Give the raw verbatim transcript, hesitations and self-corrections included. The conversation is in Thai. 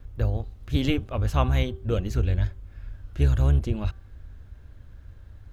เดี๋ยวพี่รีบเอาไปซ่อมให้ด่วนที่สุดเลยนะพี่ขอโทษจริงว่ะ